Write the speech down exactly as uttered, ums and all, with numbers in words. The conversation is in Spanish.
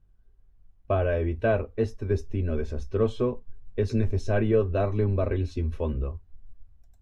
Para evitar este destino desastroso, es necesario darle un barril sin fondo.